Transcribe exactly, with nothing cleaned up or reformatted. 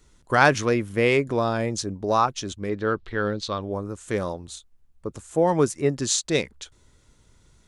Gradually, vague lines and blotches made their appearance on one of the films, but the form was indistinct.